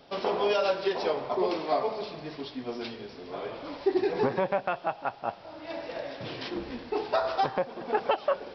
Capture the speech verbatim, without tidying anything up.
No co opowiadać dzieciom, kurwa. Po co się dwie puszki wazeliny sobie?